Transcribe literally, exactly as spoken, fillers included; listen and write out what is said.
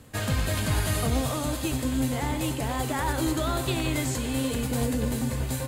大きく何かが動き出してる